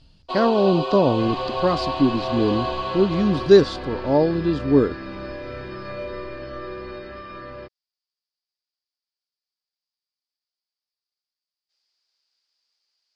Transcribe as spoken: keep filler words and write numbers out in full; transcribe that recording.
Carroll and Thong, with the prosecutor's men, will use this for all it is worth.